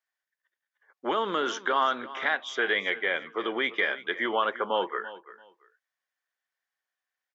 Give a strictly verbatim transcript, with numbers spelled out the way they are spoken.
Wilma's gone cat-sitting again for the weekend if you want to come over.